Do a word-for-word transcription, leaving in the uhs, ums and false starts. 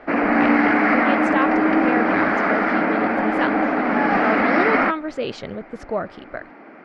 I had stopped at the fairgrounds for a few minutes myself, and held a little conversation with the scorekeeper.